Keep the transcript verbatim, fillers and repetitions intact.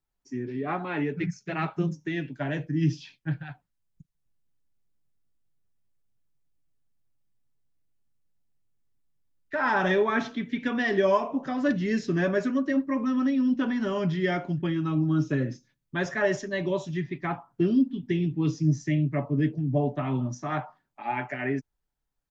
E a Maria tem que esperar tanto tempo, cara, é triste. Cara, eu acho que fica melhor por causa disso, né? Mas eu não tenho problema nenhum também não de ir acompanhando algumas séries. Mas, cara, esse negócio de ficar tanto tempo assim sem para poder com- voltar a lançar, ah, cara,